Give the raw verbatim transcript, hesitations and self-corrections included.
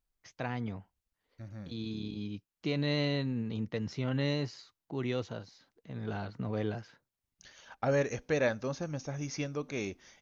extraño Ujú. y tienen intenciones curiosas en las novelas. A ver, espera, entonces me estás diciendo que